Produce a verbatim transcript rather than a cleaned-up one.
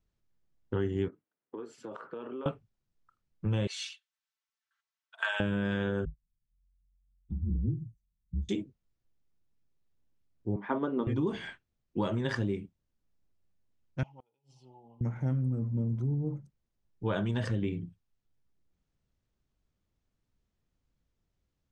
طيب بص اختار لك. ماشي. آه... ماشي. ومحمد ممدوح وأمينة خليل. أحمد عز ومحمد ممدوح. وأمينة خليل.